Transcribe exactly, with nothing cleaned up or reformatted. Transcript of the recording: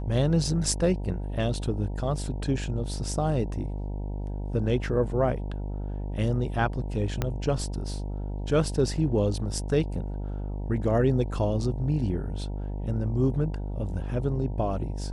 Man is mistaken as to the constitution of society, the nature of right, and the application of justice, just as he was mistaken regarding the cause of meteors and the movement of the heavenly bodies.